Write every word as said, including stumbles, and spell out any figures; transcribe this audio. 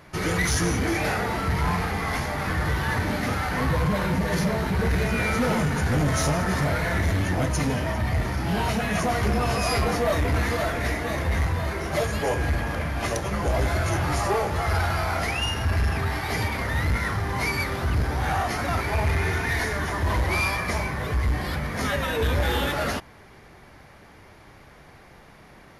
Come inside the car, right to left. Now inside the car, step this way. Everybody, come and ride the Jimmy Strong.